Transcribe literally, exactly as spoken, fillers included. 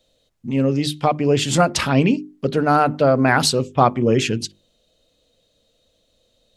You know, these populations are not tiny, but they're not uh, massive populations.